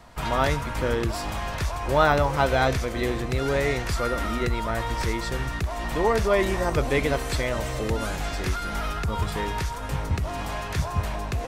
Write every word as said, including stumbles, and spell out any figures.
mine because one, I don't have ads for my videos anyway, and so I don't need any monetization. Nor do I even have a big enough channel for monetization.